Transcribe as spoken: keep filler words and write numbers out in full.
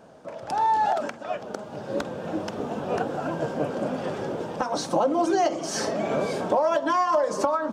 That was fun, wasn't it? All right, now it's time